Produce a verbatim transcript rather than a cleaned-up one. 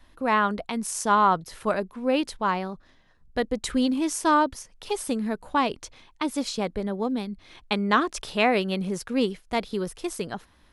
ground and sobbed for a great while, but between his sobs kissing her quite as if she had been a woman, and not caring in his grief that he was kissing a